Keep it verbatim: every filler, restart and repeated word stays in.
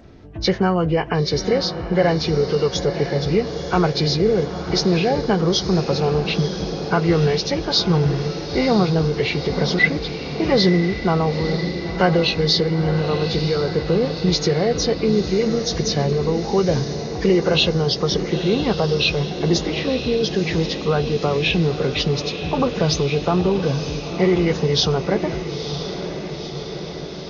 Технология антистресс гарантирует удобство при ходьбе, амортизирует и снижает нагрузку на позвоночник. Объемная стелька съемная. Ее можно вытащить и просушить, или заменить на новую. Подошва из современного материала ТП не стирается и не требует специального ухода. Клеепрошивной способ крепления подошвы обеспечивает ей устойчивость к влаге и повышенную прочность. Обувь прослужит вам долго. Рельефный рисунок протек